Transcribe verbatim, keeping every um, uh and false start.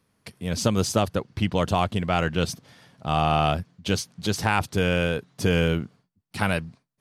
you know, some of the stuff that people are talking about are just uh, just just have to to kind of